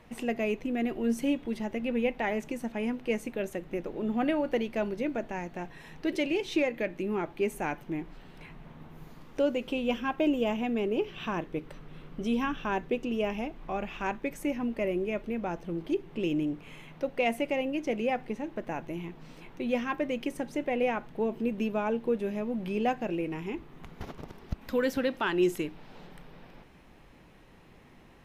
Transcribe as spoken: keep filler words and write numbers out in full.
लगाई थी, मैंने उनसे ही पूछा था कि भैया टाइल्स की सफाई हम कैसे कर सकते हैं, तो उन्होंने वो तरीका मुझे बताया था। तो चलिए शेयर करती हूँ आपके साथ में। तो देखिए यहाँ पे लिया है मैंने हार्पिक, जी हाँ हार्पिक लिया है, और हार्पिक से हम करेंगे अपने बाथरूम की क्लीनिंग। तो कैसे करेंगे चलिए आपके साथ बताते हैं। तो यहाँ पे देखिए सबसे पहले आपको अपनी दीवार को जो है वो गीला कर लेना है थोड़े थोड़े पानी से।